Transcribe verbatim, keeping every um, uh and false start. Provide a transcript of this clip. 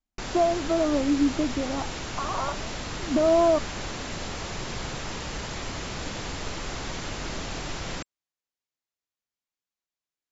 Pero me dijiste que era... ¡Ah! ¡No!